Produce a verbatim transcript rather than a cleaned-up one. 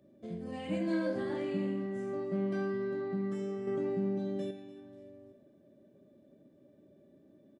Letting the light